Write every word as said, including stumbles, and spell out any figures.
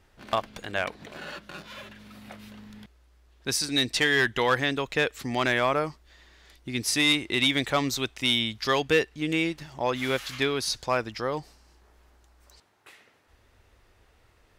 up and out. This is an interior door handle kit from one A Auto. You can see it even comes with the drill bit you need. All you have to do is supply the drill.